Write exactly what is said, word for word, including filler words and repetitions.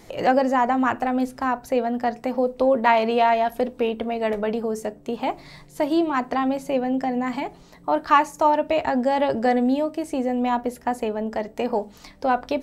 अगर ज़्यादा मात्रा में इसका आप सेवन करते हो तो डायरिया या फिर पेट में गड़बड़ी हो सकती है। सही मात्रा में सेवन करना है और ख़ास तौर पे अगर गर्मियों के सीज़न में आप इसका सेवन करते हो तो आपके